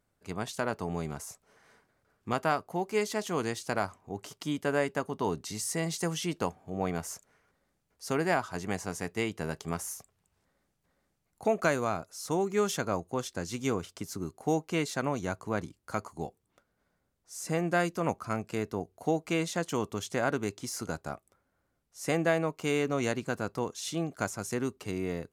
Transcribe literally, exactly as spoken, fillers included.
けましたらと思います。また、後継社長でしたらお聞きいただいたことを実践してほしいと思います。それでは始めさせていただきます。今回は創業者が起こした事業を引き継ぐ後継者の役割・覚悟、先代との関係と後継社長としてあるべき姿、先代の経営のやり方と進化させる経営